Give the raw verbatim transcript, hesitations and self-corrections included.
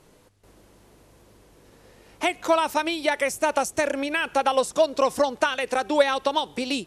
Ecco la famiglia che è stata sterminata dallo scontro frontale tra due automobili.